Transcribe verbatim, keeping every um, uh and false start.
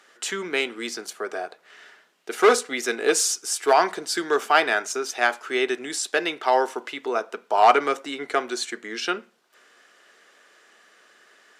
Two main reasons for that. The first reason is strong consumer finances have created new spending power for people at the bottom of the income distribution.